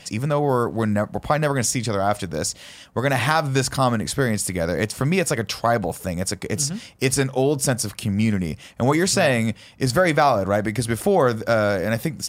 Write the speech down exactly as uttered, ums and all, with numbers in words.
Even though we're we're, ne- we're probably never going to see each other after this, we're going to have this common experience together. It's for me, it's like a tribal thing. It's a it's mm-hmm. it's an old sense of community. And what you're saying is very valid, right? Because before, uh, and I think